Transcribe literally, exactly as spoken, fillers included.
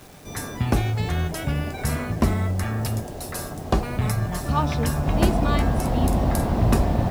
Caution, please mind the speed